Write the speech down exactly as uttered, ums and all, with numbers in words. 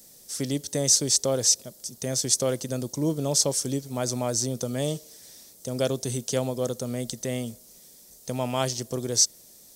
O Felipe tem a sua história, tem a sua história aqui dentro do clube, não só o Felipe, mas o Mazinho também. Tem um garoto Riquelme agora também que tem, tem uma margem de progressão.